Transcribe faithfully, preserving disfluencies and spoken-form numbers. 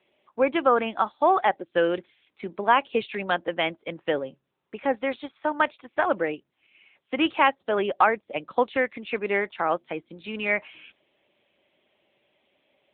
We're devoting a whole episode to Black History Month events in Philly because there's just so much to celebrate. CityCast Philly arts and culture contributor Charles Tyson Junior